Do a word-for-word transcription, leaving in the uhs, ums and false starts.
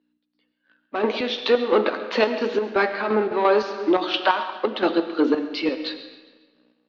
Manche Stimmen und Akzente sind bei Common Voice noch stark unterrepräsentiert.